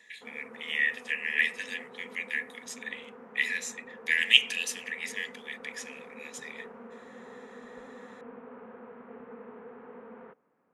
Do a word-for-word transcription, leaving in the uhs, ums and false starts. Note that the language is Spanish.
Y el Terminator también puede encontrar cosas y es así. Para mí todos son riquísimos porque es Pixar, la verdad, así que...